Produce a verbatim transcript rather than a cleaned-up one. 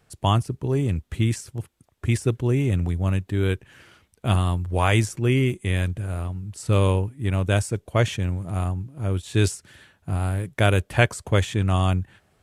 responsibly and peaceful, peaceably, and we want to do it um, wisely. And um, so, you know, that's the question. Um, I was just uh, got a text question on